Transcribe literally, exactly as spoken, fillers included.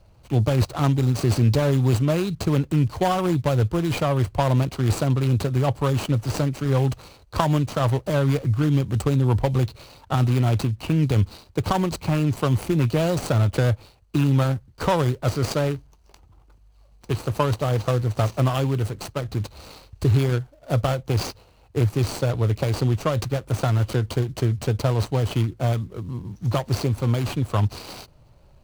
based ambulances in Derry was made to an inquiry by the British Irish Parliamentary Assembly into the operation of the century-old Common Travel Area Agreement between the Republic and the United Kingdom. The comments came from Fine Gael Senator Emer Curry. As I say, it's the first I had heard of that, and I would have expected to hear about this if this uh, were the case, and we tried to get the Senator to, to, to tell us where she um, got this information from.